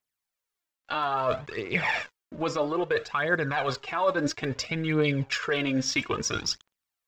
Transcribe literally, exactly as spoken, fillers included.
uh, was a little bit tired, and that was Kaladin's continuing training sequences.